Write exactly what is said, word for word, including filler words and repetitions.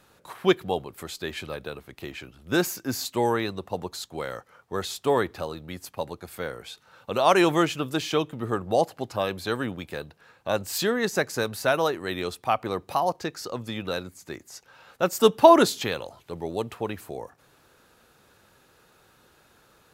Quick moment for station identification. This is Story in the Public Square, where storytelling meets public affairs. An audio version of this show can be heard multiple times every weekend on Sirius X M Satellite Radio's popular Politics of the United States. That's the POTUS channel, number one twenty-four.